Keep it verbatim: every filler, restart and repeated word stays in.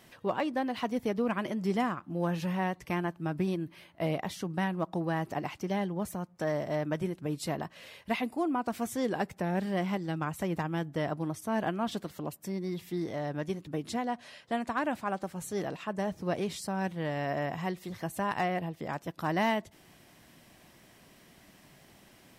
وأيضا الحديث يدور عن اندلاع مواجهات كانت ما بين الشبان وقوات الاحتلال وسط مدينة بيت جالة. رح نكون مع تفاصيل أكثر هلا مع السيد عماد أبو نصار الناشط الفلسطيني في مدينة بيت جالة لنتعرف على تفاصيل الحدث وإيش صار، هل في خسائر، هل في اعتقالات.